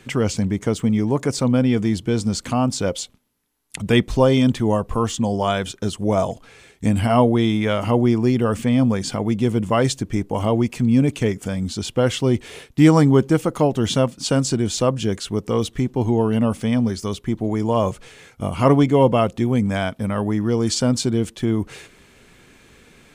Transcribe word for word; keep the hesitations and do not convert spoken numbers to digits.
Interesting, because when you look at so many of these business concepts, they play into our personal lives as well, in how we uh, how we lead our families, how we give advice to people, how we communicate things, especially dealing with difficult or sensitive subjects with those people who are in our families, those people we love. Uh, how do we go about doing that? And are we really sensitive to